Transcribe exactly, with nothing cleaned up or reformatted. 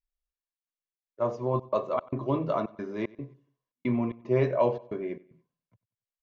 Das wurde als ein Grund angesehen, die Immunität aufzuheben.